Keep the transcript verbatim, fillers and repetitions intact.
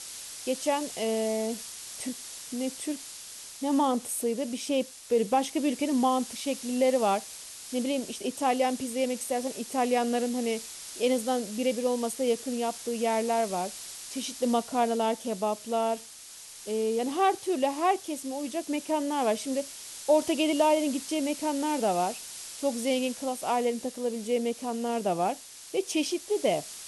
Geçen e, Türk ne Türk ne mantısıydı? Bir şey böyle başka bir ülkenin mantı şekilleri var. Ne bileyim işte İtalyan pizza yemek istersen İtalyanların hani en azından birebir olmasa da yakın yaptığı yerler var. Çeşitli makarnalar, kebaplar. e, yani her türlü her kesime uyacak mekanlar var. Şimdi orta gelirli ailenin gideceği mekanlar da var. Çok zengin klas ailelerin takılabileceği mekanlar da var. Ve çeşitli de.